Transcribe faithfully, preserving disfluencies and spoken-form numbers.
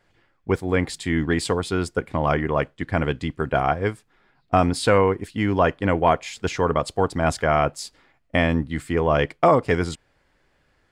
with links to resources that can allow you to like do kind of a deeper dive. Um, so if you like, you know, watch the short about sports mascots and you feel like, oh, okay, this is